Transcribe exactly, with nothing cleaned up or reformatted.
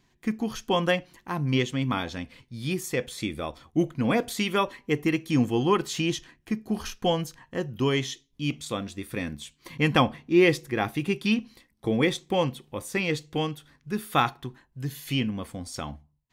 que correspondem à mesma imagem. E isso é possível. O que não é possível é ter aqui um valor de x que corresponde a dois y diferentes. Então, este gráfico aqui, com este ponto ou sem este ponto, de facto define uma função.